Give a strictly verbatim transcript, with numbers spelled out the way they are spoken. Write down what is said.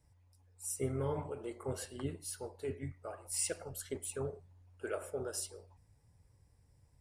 Ces membres des conseillers sont élus par les circonscriptions de la fondation.